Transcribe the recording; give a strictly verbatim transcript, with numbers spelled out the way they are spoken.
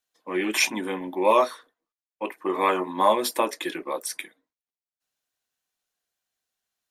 "Pojutrzni we mgłach odpływają małe statki rybackie."